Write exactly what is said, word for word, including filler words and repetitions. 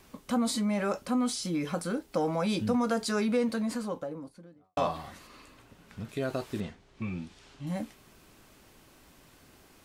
楽しめる楽しいはずと思い、うん、友達をイベントに誘ったりもする。ああ、抜け当たってるやん。うん。ね。